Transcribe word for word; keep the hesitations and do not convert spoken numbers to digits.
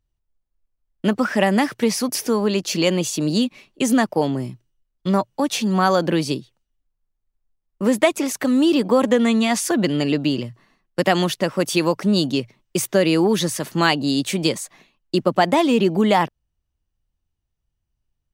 На похоронах присутствовали члены семьи и знакомые, но очень мало друзей. В издательском мире Гордона не особенно любили, потому что хоть его книги «Истории ужасов, магии и чудес» и попадали регулярно